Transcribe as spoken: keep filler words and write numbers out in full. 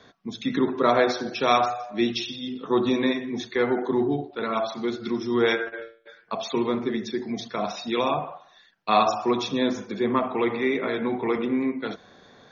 Mužský kruh Praha je součást větší rodiny mužského kruhu, která v sobě sdružuje absolventy výcviku Mužská síla a společně s dvěma kolegy a jednou kolegyní